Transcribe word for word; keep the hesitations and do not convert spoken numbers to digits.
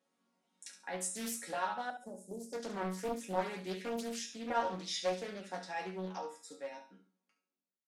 Als dies klar war, verpflichtete man fünf neue Defensivspieler, um die schwächelnde Verteidigung aufzuwerten.